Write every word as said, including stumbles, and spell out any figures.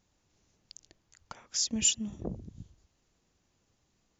как смешно